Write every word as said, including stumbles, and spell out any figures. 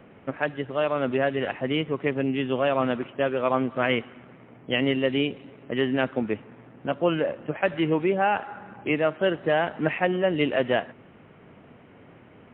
نحدث غيرنا بهذه الأحاديث وكيف نجيز غيرنا بكتاب غرام صحيح يعني الذي أجزناكم به. نقول تحدث بها إذا صرت محلا للأداء